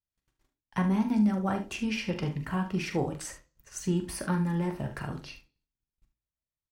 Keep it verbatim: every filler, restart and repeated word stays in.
A man in a white t-shirt and khaki shorts sleeps on a leather couch.